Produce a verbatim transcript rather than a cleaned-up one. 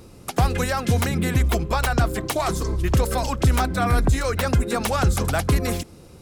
Pango yangu mingi likumbana na vikwazo, ni tofauti matarajio yangu ya mwanzo, lakini